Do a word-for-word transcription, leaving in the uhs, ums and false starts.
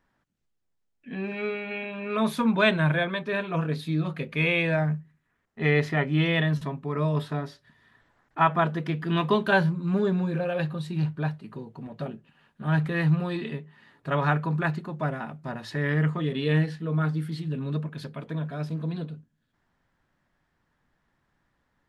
Mm, no son buenas, realmente los residuos que quedan eh, se adhieren, son porosas. Aparte que no concas muy, muy rara vez consigues plástico como tal. No es que es muy... eh, trabajar con plástico para, para hacer joyería es lo más difícil del mundo porque se parten a cada cinco minutos.